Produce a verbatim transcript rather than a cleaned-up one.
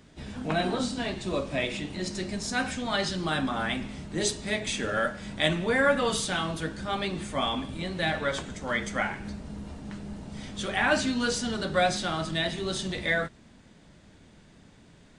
When I'm listening to a patient is to conceptualize in my mind this picture and where those sounds are coming from in that respiratory tract. So as you listen to the breath sounds and as you listen to air